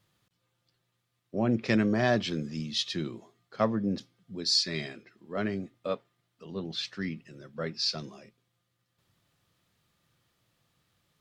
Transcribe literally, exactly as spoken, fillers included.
One can imagine these two, covered in, with sand, running up the little street in the bright sunlight.